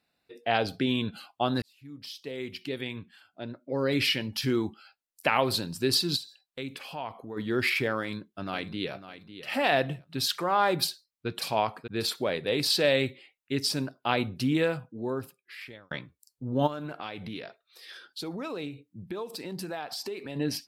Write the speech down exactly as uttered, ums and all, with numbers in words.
as being on this huge stage, giving an oration to thousands. This is a talk where you're sharing an idea. An idea. TED describes the talk this way. They say it's an idea worth sharing. One idea. So really, built into that statement is